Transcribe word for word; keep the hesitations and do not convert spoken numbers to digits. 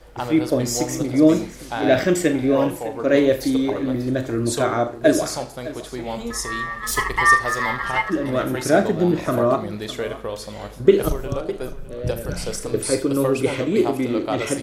ثلاثة فاصلة ستة مليون إلى خمسة مليون كرية في المليمتر المكعب الواحد. الأنواع من كرات الدم الحمراء بالأفراد بحيث أنه بحديث